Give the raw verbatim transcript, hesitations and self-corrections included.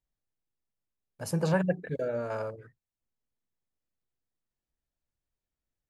بس انت شكلك آه،